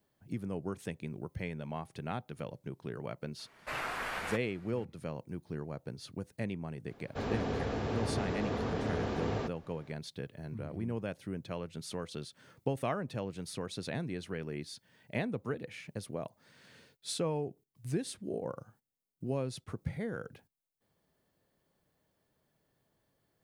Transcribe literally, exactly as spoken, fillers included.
Even though we're thinking that we're paying them off to not develop nuclear weapons, they will develop nuclear weapons with any money they get. They don't care. They'll sign any contract. They'll, they'll go against it. And uh, we know that through intelligence sources, both our intelligence sources and the Israelis and the British as well. So this war was prepared